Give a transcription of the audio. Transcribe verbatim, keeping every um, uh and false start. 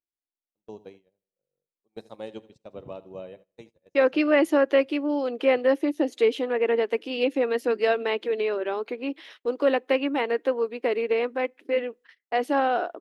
तो होता ही है। उनमें समय जो पिछला बर्बाद हुआ या कई ऐसे क्योंकि वो ऐसा होता है कि वो उनके अंदर फिर फ्रस्ट्रेशन वगैरह हो जाता है कि ये फेमस हो गया और मैं क्यों नहीं हो रहा हूँ, क्योंकि उनको लगता है कि मेहनत तो वो भी कर ही रहे हैं, बट फिर ऐसा